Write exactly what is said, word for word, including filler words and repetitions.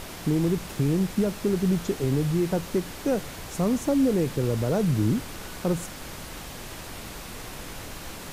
මේ මොකද කේන්තියක් තුළ තිබිච්ච එනර්ජි එකත් එක්ක සංසන්දනය කරලා බලද්දී අර